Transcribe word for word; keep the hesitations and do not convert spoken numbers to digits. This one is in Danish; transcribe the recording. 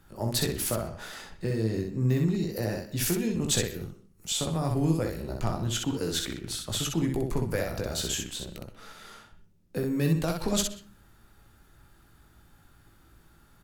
omtalt før, øh, nemlig at ifølge notatet, så var hovedreglen, at parrene skulle adskilles, og så skulle de bo på hver deres asylcenter. Øh, men der kunne også